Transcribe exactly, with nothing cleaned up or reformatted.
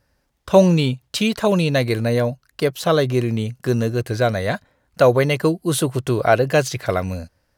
थंनि थि थावनि नागिरनायाव केब सालायगिरिनि गोनो-गोथो जानाया दावबायनायखौ उसु-खुथु आरो गाज्रि खालामो।